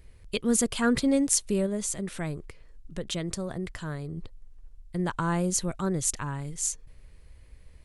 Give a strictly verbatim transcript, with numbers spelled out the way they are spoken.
It was a countenance fearless and frank, but gentle and kind, and the eyes were honest eyes.